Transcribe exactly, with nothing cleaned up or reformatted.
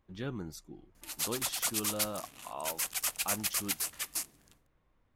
German school, Deutsche Schule auf Anschutz